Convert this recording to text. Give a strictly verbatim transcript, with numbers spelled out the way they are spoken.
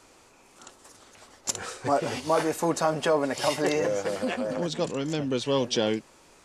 might, might be a full-time job in a couple of years. Always got to remember as well, Joe,